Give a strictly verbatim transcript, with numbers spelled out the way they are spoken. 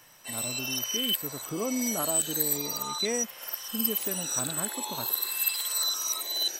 나라들이 꽤 있어서 그런 나라들에게 승계세는 가능할 것도 같아요.